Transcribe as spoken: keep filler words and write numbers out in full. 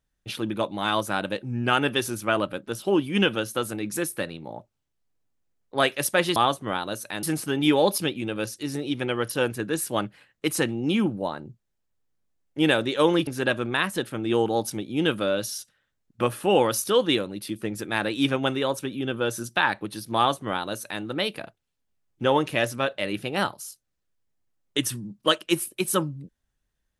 Eventually we got Miles out of it. None of this is relevant. This whole universe doesn't exist anymore. Like, especially Miles Morales, and since the new Ultimate Universe isn't even a return to this one, it's a new one. You know, the only things that ever mattered from the old Ultimate Universe before are still the only two things that matter, even when the Ultimate Universe is back, which is Miles Morales and the Maker. No one cares about anything else. It's like, it's it's a